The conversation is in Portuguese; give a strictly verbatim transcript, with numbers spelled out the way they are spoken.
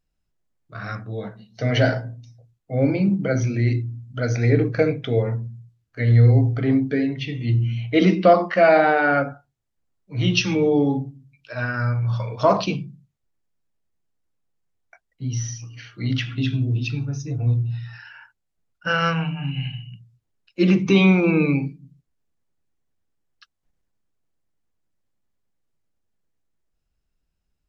Ah, boa. Então já, homem brasileiro, brasileiro cantor, ganhou o prêmio pela M T V. Ele toca ritmo ah, ro- rock? Isso, ritmo, ritmo, ritmo vai ser ruim. Ah, ele tem.